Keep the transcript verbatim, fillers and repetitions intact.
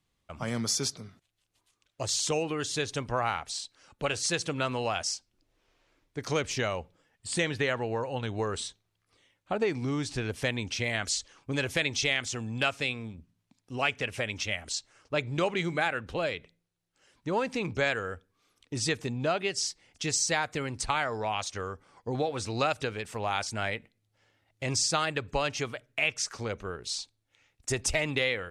I am a system. A solar system, perhaps, but a system nonetheless. The Clip Show, same as they ever were, only worse. How do they lose to the defending champs when the defending champs are nothing like the defending champs? Like nobody who mattered played. The only thing better is if the Nuggets just sat their entire roster, or what was left of it for last night, and signed a bunch of ex-Clippers to ten-dayers.